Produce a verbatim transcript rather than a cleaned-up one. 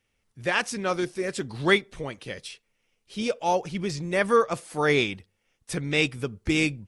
That's another thing. That's a great point, Kitch. He all he was never afraid to make the big